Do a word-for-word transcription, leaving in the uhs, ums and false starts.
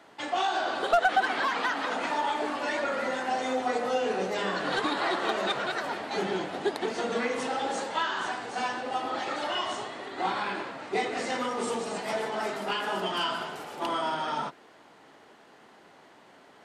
Yan kasi ang mga usong sa sakay ng mga itmanaw, mga